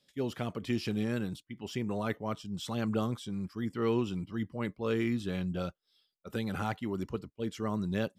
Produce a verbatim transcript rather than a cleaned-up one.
skills competition in, and people seem to like watching slam dunks and free throws and three-point plays and uh, a thing in hockey where they put the plates around the net,